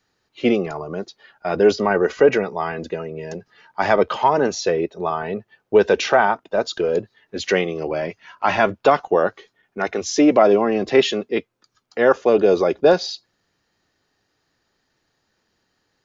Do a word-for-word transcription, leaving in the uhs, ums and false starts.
heating element. Uh, there's my refrigerant lines going in. I have a condensate line with a trap, that's good, is draining away. I have ductwork, and I can see by the orientation, it, airflow goes like this,